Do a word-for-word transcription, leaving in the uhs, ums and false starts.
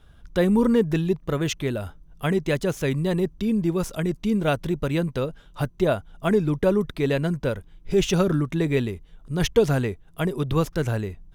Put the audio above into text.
तैमूरने दिल्लीत प्रवेश केला आणि त्याच्या सैन्याने तीन दिवस आणि तीन रात्रीपर्यंत हत्या आणि लुटालूट केल्यानंतर हे शहर लुटले गेले, नष्ट झाले आणि उद्ध्वस्त झाले.